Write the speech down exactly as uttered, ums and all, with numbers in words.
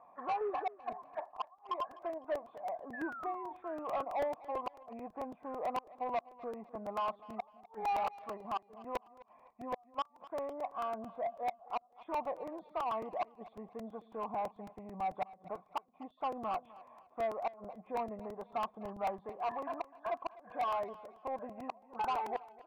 think that you've been through an awful lot. You've been through an awful lot of grief in the last few years, sweetheart. You you are laughing, and uh, I'm sure that inside, obviously, things are still hurting for you, my darling. But thank you so much for um, joining me this afternoon, Rosie. And we must apologise for the use of that word